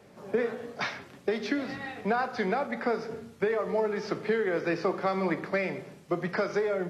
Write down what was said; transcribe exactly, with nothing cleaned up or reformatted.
They, they choose not to, not because they are morally superior, as they so commonly claim, but because they are